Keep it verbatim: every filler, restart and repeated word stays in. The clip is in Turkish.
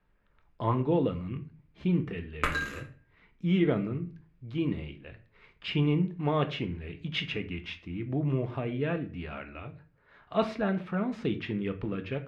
Angola'nın Hint elleriyle, İran'ın Gine ile, Çin'in Maçim'le iç içe geçtiği bu muhayyel diyarlar, aslen Fransa için yapılacak